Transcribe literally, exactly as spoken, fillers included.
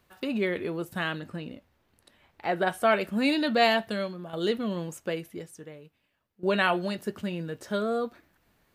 figured it was time to clean it. As I started cleaning the bathroom in my living room space yesterday, when I went to clean the tub,